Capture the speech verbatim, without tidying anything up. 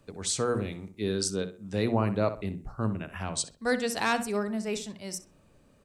that we're serving is that they wind up in permanent housing. Burgess adds the organization is